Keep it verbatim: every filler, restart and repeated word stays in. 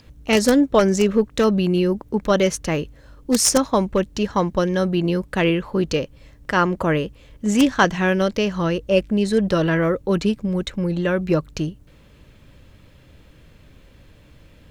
এজন পঞ্জীভুক্ত বিনিয়োগ উপদেষ্টাই উচ্চ সম্পত্তি সম্পন্ন বিনিয়োগকাৰীৰ সৈতে কাম কৰে যি সাধাৰণতে হয় এক নিযুত ডলাৰৰ অধিক মুঠ মূল্যৰ ব্যক্তি।